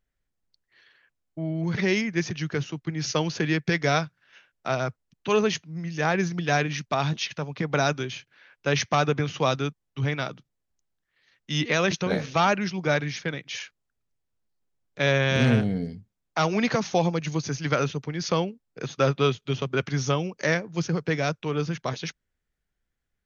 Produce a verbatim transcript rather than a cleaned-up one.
O rei decidiu que a sua punição seria pegar ah, todas as milhares e milhares de partes que estavam quebradas da espada abençoada do reinado. E elas estão em Certo. vários lugares diferentes. É, Hum, A única forma de você se livrar da sua punição, da, da- da sua da prisão, é você pegar todas as partes.